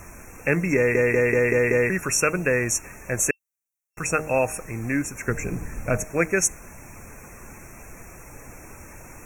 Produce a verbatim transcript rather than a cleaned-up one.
N B A free for seven days and save ten percent off a new subscription. That's Blinkist.